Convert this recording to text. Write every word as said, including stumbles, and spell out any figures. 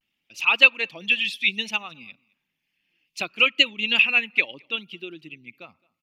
사자굴에 던져질 수도 있는 상황이에요. 자, 그럴 때 우리는 하나님께 어떤 기도를 드립니까?